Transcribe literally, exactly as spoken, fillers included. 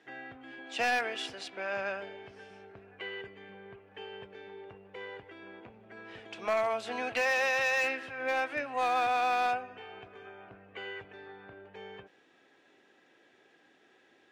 Cherish this breath. Tomorrow's a new day for everyone.